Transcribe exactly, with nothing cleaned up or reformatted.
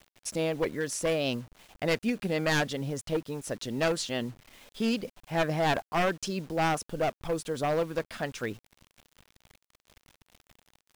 understand what you're saying. And if you can imagine his taking such a notion, he'd have had R T Blas put up posters all over the country.